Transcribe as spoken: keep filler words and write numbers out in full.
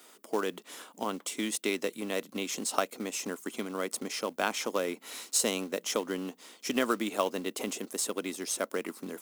reported on Tuesday that United Nations High Commissioner for Human Rights Michelle Bachelet saying that children should never be held in detention facilities or separated from their